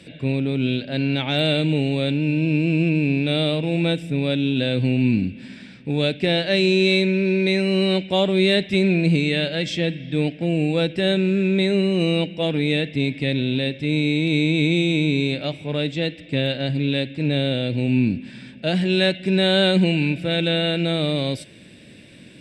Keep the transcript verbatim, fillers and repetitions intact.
تأكل الأنعام والنار مثوى لهم وكأي من قرية هي أشد قوة من قريتك التي أخرجتك أهلكناهم أهلكناهم فلا ناصر